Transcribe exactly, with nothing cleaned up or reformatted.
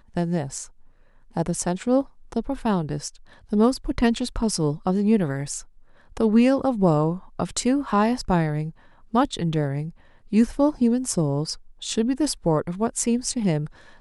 than this, that the central, the profoundest, the most portentous puzzle of the universe, the wheel of woe of two high-aspiring, much-enduring, youthful human souls, should be the sport of what seems to him